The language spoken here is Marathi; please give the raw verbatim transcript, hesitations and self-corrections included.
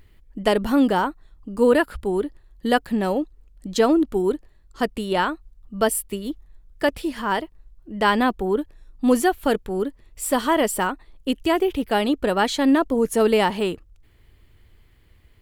दरभंगा, गोरखपूर, लखनौ, जौनपूर, हतिया, बस्ती, कथिहार, दानापूर, मुझफ्फरपूर, सहारसा इत्यादी ठिकाणी प्रवाशांना पोहोचवले आहे.